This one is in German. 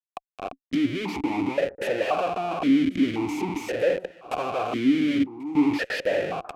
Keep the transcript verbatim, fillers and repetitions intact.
Die Wiesberger verlagerten ihre Sitze aber in Stellar.